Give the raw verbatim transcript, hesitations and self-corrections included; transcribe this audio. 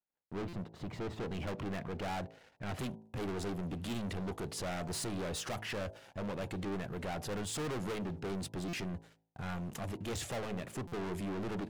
recent success certainly helped in that regard, and I think Peter was even beginning to look at uh, the C E O structure and what they could do in that regard. So it sort of rendered Ben's position, um, I guess, following that football review a little bit